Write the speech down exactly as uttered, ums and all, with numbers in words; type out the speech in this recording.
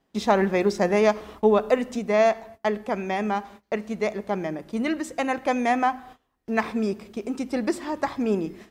انتشار الفيروس هذايا هو ارتداء الكمامه. ارتداء الكمامه كي نلبس انا الكمامه نحميك، كي انت تلبسها تحميني.